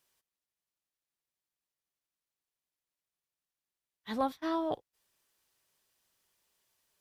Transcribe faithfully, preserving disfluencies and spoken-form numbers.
I love how